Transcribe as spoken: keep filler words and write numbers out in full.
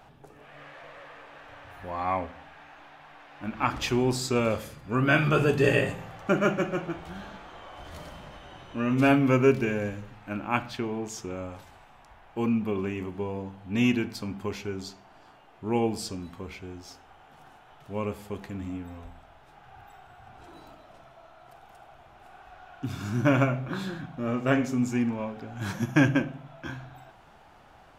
Wow. An actual surf. Remember the day. Remember the day. An actual surf. Unbelievable. Needed some pushes. Rolled some pushes. What a fucking hero. Well, thanks, Unseen Walker.